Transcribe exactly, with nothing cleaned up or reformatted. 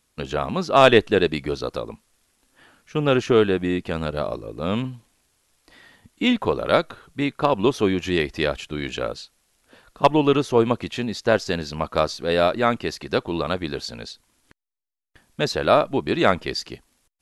kullanacağımız aletlere bir göz atalım. Şunları şöyle bir kenara alalım. İlk olarak bir kablo soyucuya ihtiyaç duyacağız. Kabloları soymak için isterseniz makas veya yan keski de kullanabilirsiniz. Mesela bu bir yan keski.